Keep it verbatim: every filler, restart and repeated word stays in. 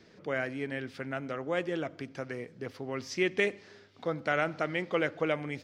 Pues allí en el Fernando Argüelles, en las pistas de, de fútbol siete, contarán también con la Escuela Municipal